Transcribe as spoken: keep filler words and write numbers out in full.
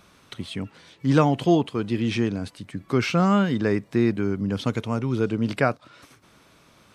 nutrition. Il a entre autres dirigé l'Institut Cochin. Il a été de mille neuf cent quatre-vingt-douze à deux mille quatre